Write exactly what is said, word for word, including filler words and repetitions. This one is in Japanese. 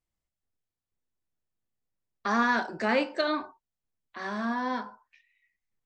ああ、外観。ああ、